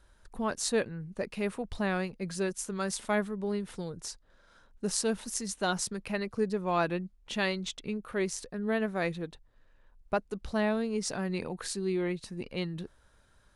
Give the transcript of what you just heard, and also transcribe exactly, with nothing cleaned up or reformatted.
quite certain that careful ploughing exerts the most favourable influence. The surface is thus mechanically divided, changed, increased, and renovated, but the ploughing is only auxiliary to the end.